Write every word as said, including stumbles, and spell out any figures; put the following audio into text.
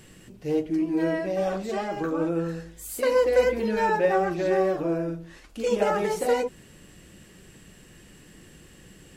C'était une bergère, c'était une bergère qui avait ses